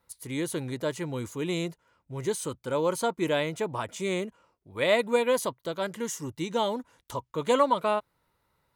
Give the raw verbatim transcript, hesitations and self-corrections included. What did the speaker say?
शास्त्रीय संगीताचे मैफलींत म्हज्या सतरा वर्सां पिरायेच्या भाचयेन वेगवेगळ्या सप्तकांतल्यो श्रुती गावन थक्क केलो म्हाका.